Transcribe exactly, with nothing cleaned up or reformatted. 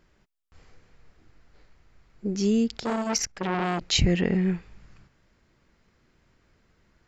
дикие скретчеры